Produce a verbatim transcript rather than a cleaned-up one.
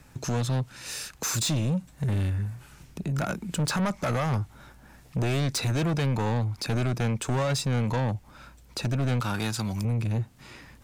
구워서 굳이 예, 나 좀 참았다가 내일 제대로 된 거, 제대로 된 좋아하시는 거 제대로 된 가게에서 먹는 게